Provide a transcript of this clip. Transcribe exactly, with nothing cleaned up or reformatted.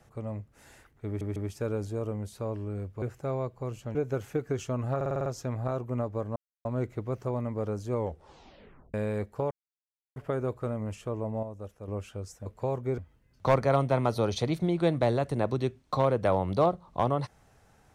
کنم که بیشتر از یارم سال گرفته و کارشان در فکرشان هستیم هر گونه برنامه که بتوانیم بر از یا کار پیدا کنیم. انشالله ما در تلاش هستیم. کارگر کارگران در مزار شریف میگویند به علت نبود کار دوامدار آنان